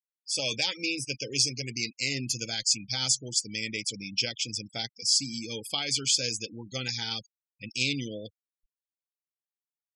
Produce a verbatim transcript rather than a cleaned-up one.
So that means that there isn't going to be an end to the vaccine passports, the mandates, or the injections. In fact, the C E O of Pfizer says that we're going to have an annual